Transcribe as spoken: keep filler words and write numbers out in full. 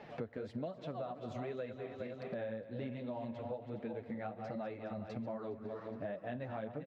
because much of that was really uh, leaning on to what we'll be looking at tonight and tomorrow uh, anyhow. But